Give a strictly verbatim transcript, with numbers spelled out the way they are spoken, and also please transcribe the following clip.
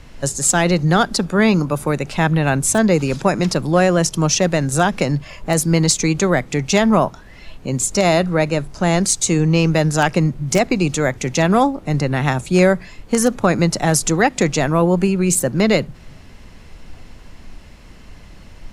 has decided not to bring before the cabinet on Sunday the appointment of loyalist Moshe Ben Zaken as Ministry Director General. Instead, Regev plans to name Ben Zaken Deputy Director General, and in a half year, his appointment as Director General will be resubmitted.